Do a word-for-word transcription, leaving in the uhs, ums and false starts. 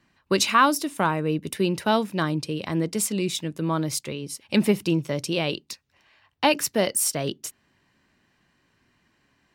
which housed a friary between twelve ninety and the dissolution of the monasteries in fifteen thirty-eight. Experts state